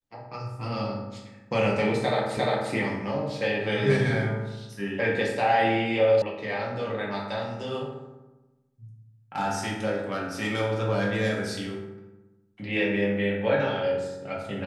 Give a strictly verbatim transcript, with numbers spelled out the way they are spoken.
Ajá. Bueno, te gusta la, ac- la acción, ¿no? Ser el, el Sí, que está ahí eh, bloqueando, rematando. así tal cual. Sí, me gusta jugar bien agresivo. Bien, bien, bien. Bueno, es, al final.